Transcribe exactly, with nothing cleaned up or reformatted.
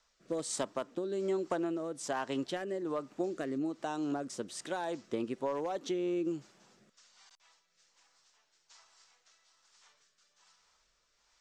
Po sa patuloy niyong panonood sa aking channel, huwag pong kalimutang mag-subscribe. Thank you for watching.